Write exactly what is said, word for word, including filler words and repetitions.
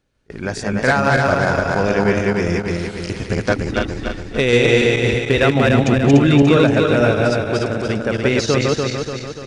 las entradas para poder ver este espectáculo. Eh, esperamos mucho público, las entradas cuestan treinta pesos.